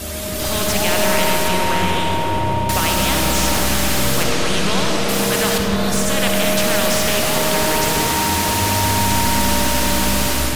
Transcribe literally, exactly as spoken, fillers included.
pull together in a new way. Finance, with legal, with a whole set of internal stakeholders.